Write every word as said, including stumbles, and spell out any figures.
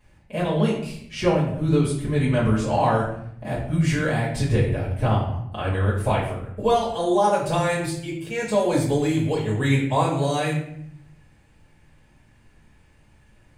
and a link showing who those committee members are at hoosier ag today dot com. I'm Eric Pfeiffer. Well, a lot of times you can't always believe what you read online.